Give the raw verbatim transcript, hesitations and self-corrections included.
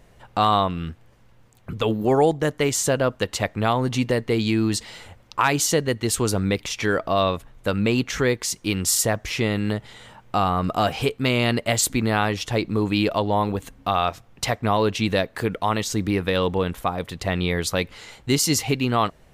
Um, the world that they set up, the technology that they use, I said that this was a mixture of The Matrix, Inception, um, a Hitman espionage type movie, along with uh, technology that could honestly be available in five to ten years. Like, this is hitting on